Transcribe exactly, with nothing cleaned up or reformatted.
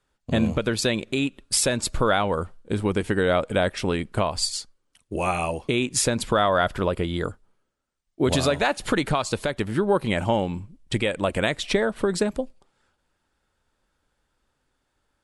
And oh. But they're saying eight cents per hour is what they figured out it actually costs. Wow. Eight cents per hour after like a year. Which wow. is like, that's pretty cost effective. If you're working at home to get like an X chair, for example.